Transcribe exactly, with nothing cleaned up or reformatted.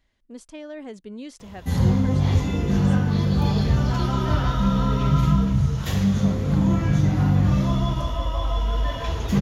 Miss Taylor has been used to having two personalities.